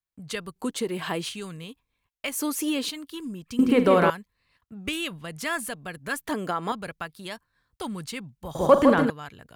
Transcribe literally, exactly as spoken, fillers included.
جب کچھ رہائشیوں نے ایسوسی ایشن کی میٹنگ کے دوران بے وجہ زبردست ہنگامہ برپا کیا تو مجھے بہت ناگوار لگا۔